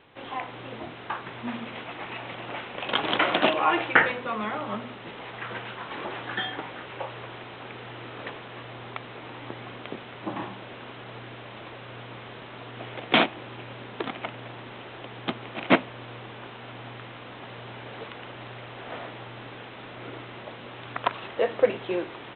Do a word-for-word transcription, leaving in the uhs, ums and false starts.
A lot of cute things on their own. That's pretty cute.